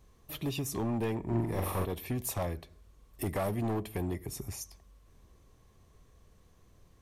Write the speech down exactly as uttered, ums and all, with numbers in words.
Wirtschaftliches Umdenken erfordert viel Zeit, egal wie notwendig es ist.